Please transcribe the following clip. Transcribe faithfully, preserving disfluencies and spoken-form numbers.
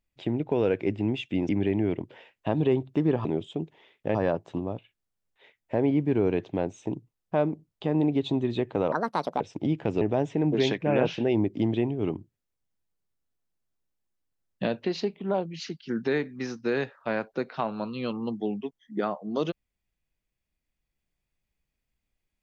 kimlik olarak edinmiş bir insan imreniyorum. Hem renkli bir anıyorsun, yani hayatın var. Hem iyi bir öğretmensin. Hem kendini geçindirecek kadar Allah daha çok versin. İyi kazanır. Ben senin bu renkli Teşekkürler. hayatına im- imreniyorum. Yani teşekkürler, bir şekilde biz de hayatta kalmanın yolunu bulduk. Ya umarım